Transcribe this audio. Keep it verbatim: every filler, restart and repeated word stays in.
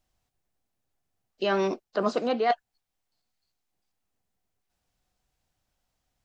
Yang termasuknya dia